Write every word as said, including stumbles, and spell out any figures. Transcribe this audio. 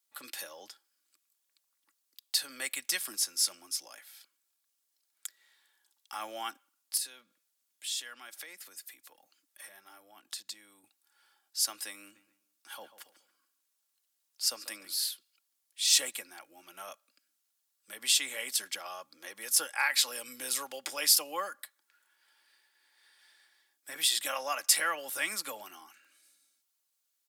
compelled to make a difference in someone's life. I want to share my faith with people, and I want to do something helpful. Something's shaking that woman up. Maybe she hates her job. Maybe it's a, actually a miserable place to work. Maybe she's got a lot of terrible things going on.